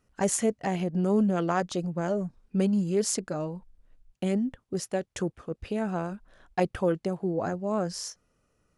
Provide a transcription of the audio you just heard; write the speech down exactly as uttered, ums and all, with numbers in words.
I said I had known her lodging well many years ago, and with that to prepare her, I told her who I was.